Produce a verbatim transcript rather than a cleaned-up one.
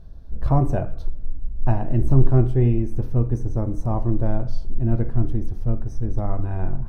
concept. Uh, in some countries, the focus is on sovereign debt. In other countries, the focus is on uh,